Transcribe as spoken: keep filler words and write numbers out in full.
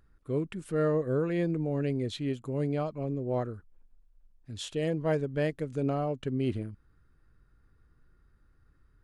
Go to Pharaoh early in the morning as he is going out on the water, and stand by the bank of the Nile to meet him.